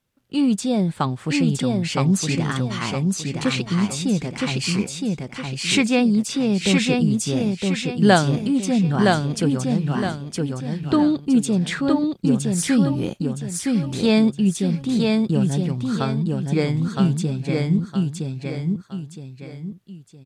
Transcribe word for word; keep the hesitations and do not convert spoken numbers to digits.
遇见仿佛是一种神奇的安排，神奇的安排，这是一切的开始，一切的开始。世间一切都是遇见，都是冷遇见暖，冷就有了暖，就有了暖；冬遇见春，冬遇见岁月，有了岁月；天遇见地，天有了永恒；人遇见人，遇见人，遇见人，遇见。